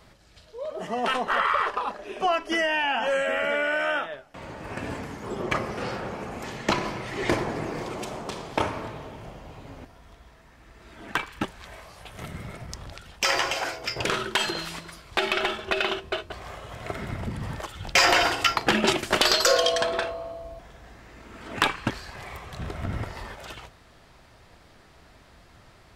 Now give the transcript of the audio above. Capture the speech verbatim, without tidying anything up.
Fuck yeah! Yeah!